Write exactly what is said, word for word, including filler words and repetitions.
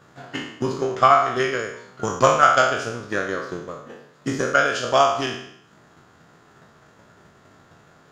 उसको उठा के ले गए और बंद करके शुरू किया गया उसके ऊपर। इससे पहले शबाब गिल